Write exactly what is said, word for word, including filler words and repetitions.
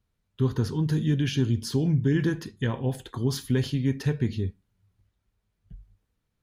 Durch das unterirdische Rhizom bildet er oft großflächige Teppiche.